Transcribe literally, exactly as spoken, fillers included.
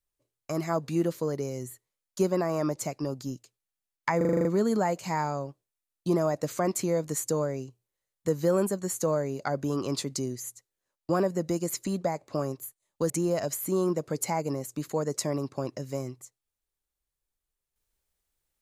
and how beautiful it is, given I am a techno geek. I really like how, you know, at the frontier of the story, the villains of the story are being introduced. One of the biggest feedback points was the idea of seeing the protagonist before the turning point event.